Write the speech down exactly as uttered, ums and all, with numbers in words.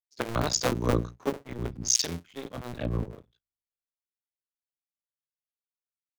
The masterwork could be written simply on an Everword.